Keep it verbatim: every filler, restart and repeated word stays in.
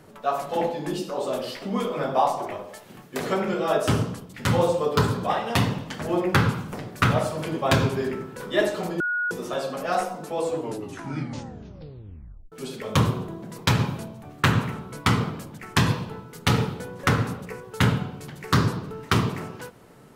Dafür braucht ihr nicht außer einen Stuhl und ein Basketball. Wir können bereits die Kreuzheben durch die Beine und das wir die Beine bewegen. Jetzt kommen wir die das heißt, ich mache erst einen Crossover durch die Beine.